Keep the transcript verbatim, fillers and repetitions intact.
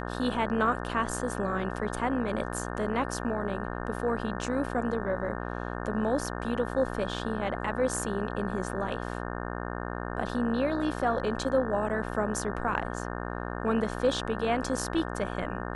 he had not cast his line for ten minutes the next morning before he drew from the river the most beautiful fish he had ever seen in his life. But he nearly fell into the water from surprise when the fish began to speak to him